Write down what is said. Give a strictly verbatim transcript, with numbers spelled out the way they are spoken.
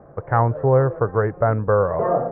a counselor for Great Bend Borough.